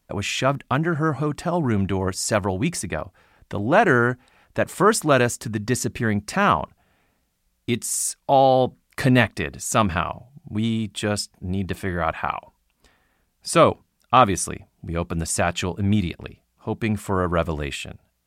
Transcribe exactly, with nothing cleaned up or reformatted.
that was shoved under her hotel room door several weeks ago. The letter that first led us to the disappearing town. It's all connected somehow. We just need to figure out how. So, obviously, we open the satchel immediately, hoping for a revelation.